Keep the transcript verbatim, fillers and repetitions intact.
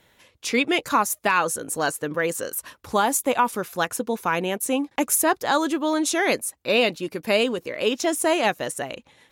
Treatment costs thousands less than braces. Plus, they offer flexible financing, accept eligible insurance, and you can pay with your H S A F S A.